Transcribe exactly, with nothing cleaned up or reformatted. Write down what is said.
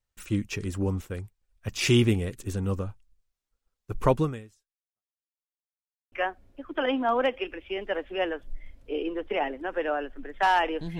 future is one thing, achieving it is another. The problem is... Es justo la misma hora que el presidente recibe a los eh, industriales, ¿no? Pero a los empresarios. Uh-huh.